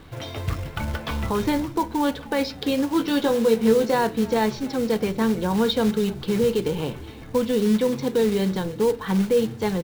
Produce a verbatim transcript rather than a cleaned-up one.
거센 후폭풍을 촉발시킨 호주 정부의 배우자 비자 신청자 대상 영어시험 도입 계획에 대해 호주 인종차별위원장도 반대 입장을